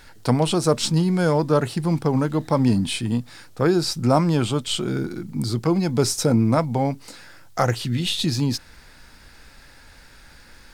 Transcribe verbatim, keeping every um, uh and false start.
To może zacznijmy od Archiwum Pełnego Pamięci. To jest dla mnie rzecz zupełnie bezcenna, bo archiwiści z instytucji